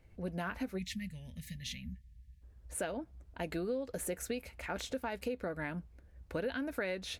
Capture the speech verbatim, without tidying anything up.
would not have reached my goal of finishing. So I Googled a six-week Couch to five K program, put it on the fridge,